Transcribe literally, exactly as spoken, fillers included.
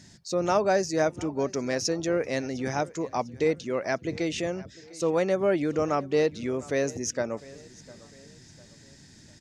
So now guys, you have to go to Messenger and you have to update your application. So whenever you don't update, you face this kind of